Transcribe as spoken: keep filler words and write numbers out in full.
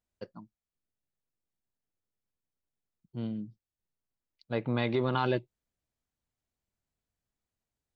लेता हूँ। हम्म। Like Maggi बना ले।